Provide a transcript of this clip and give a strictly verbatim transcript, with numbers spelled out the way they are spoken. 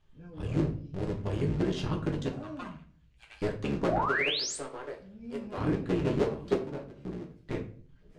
ஐயோ, ஒரு பயங்கர ஷாக் அடிச்சது. எர்த்திங் பண்றதுக்கு பேசாம என் வாழ்க்கையில